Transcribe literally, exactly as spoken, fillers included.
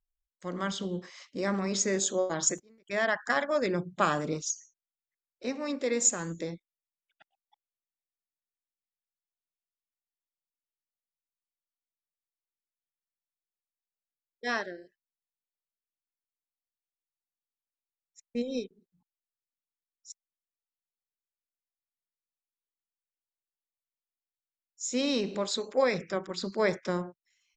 formar su, digamos, irse de su hogar, se tiene que quedar a cargo de los padres. Es muy interesante. Claro, sí, sí, por supuesto, por supuesto.